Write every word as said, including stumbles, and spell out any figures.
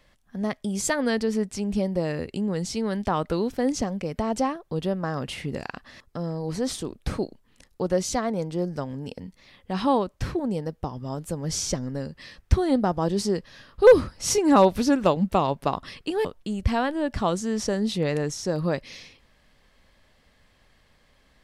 好，那以上呢就是今天的英文新闻导读分享给大家，我觉得蛮有趣的啦。呃，我是属兔，我的下一年就是龙年，然后兔年的宝宝怎么想呢？兔年宝宝就是呼，幸好我不是龙宝宝，因为以台湾这个考试升学的社会，